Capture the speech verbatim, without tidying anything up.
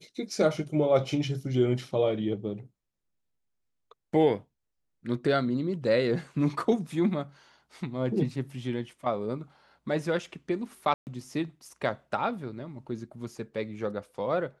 que, que que você acha que uma latinha de refrigerante falaria, velho? Pô, não tenho a mínima ideia. Nunca ouvi uma, uma latinha de refrigerante falando. Mas eu acho que pelo fato de ser descartável, né? Uma coisa que você pega e joga fora.